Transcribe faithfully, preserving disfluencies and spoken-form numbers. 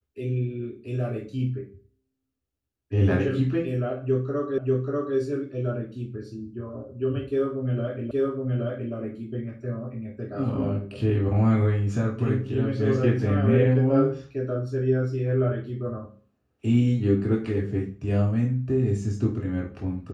El, el arequipe. ¿El El, arequipe? el a- yo creo que, yo creo que es el, el arequipe, sí. Yo, yo me quedo con el, a- el- quedo con el, a- el arequipe en este, en este caso, la Ok, verdad. vamos a revisar por Dime, aquí las dime tú, opciones que revísame a ver qué tal, tenemos. qué tal sería si es el arequipe o no. Y yo creo que efectivamente ese es tu primer punto.